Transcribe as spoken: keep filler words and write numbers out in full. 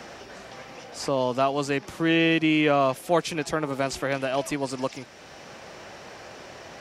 So that was a pretty uh, fortunate turn of events for him that L T wasn't looking